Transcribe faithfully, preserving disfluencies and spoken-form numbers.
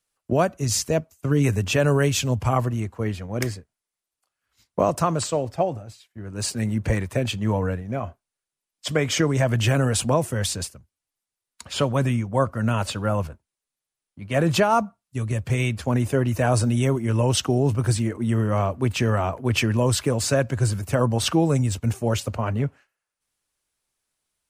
What is step three of the generational poverty equation? What is it? Well, Thomas Sowell told us, if you were listening, you paid attention, you already know. Let's make sure we have a generous welfare system. So whether you work or not is irrelevant. You get a job, you'll get paid twenty, thirty thousand a year with your low schools because you, you're uh, with your uh, with your low skill set because of the terrible schooling that's been forced upon you.